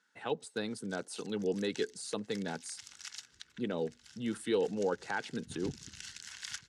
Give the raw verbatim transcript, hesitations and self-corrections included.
helps things, and that certainly will make it something that's, you know, you feel more attachment to.